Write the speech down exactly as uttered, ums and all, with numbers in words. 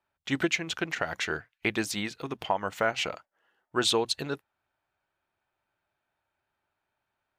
Dupuytren's contracture, a disease of the palmar fascia, results in the